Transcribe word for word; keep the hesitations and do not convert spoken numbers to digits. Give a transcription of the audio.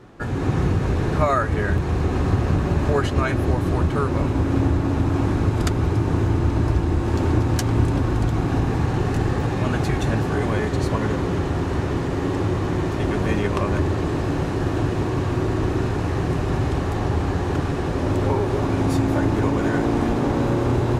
car here. Porsche nine forty-four Turbo. On the two ten freeway, just wanted to take a video of it. Whoa, let's see if I can get over there.